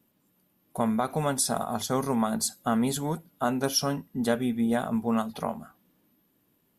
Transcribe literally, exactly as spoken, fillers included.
Quan va començar el seu romanç amb Eastwood, Anderson ja vivia amb un altre home.